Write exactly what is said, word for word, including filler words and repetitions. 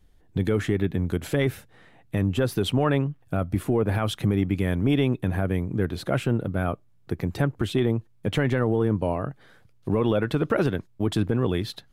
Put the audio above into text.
negotiated in good faith. And just this morning, uh, before the House committee began meeting and having their discussion about the contempt proceeding, Attorney General William Barr wrote a letter to the president, which has been released,